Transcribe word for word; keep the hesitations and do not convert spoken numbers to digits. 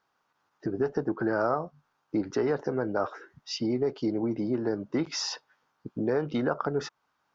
Tebda tadukli-a di Lezzayer Tamaneɣt, syin akkin wid i yellan deg-s nnan-d ilaq ad nusa.